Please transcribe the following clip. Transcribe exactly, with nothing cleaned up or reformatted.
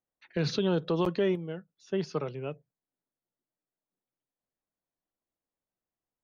El sueño de todo gamer se hizo realidad.